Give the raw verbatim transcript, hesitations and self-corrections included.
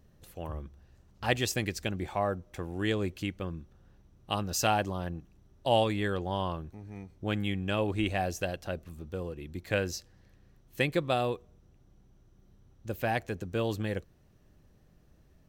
for him. I just think it's going to be hard to really keep him on the sideline all year long mm-hmm. when you know he has that type of ability. Because think about the fact that the Bills made a